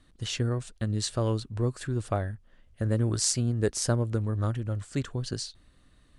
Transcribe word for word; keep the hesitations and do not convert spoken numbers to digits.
The sheriff and his fellows broke through the fire, and then it was seen that some of them were mounted on fleet horses.